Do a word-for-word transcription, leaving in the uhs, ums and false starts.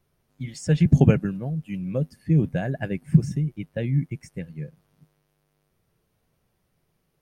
Il s'agit probablement d'une motte féodale avec fossé et talus extérieurs.